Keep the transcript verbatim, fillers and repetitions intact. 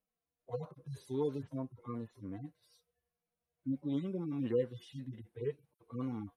Quatro pessoas estão tocando instrumentos, incluindo uma mulher vestida de preto tocando uma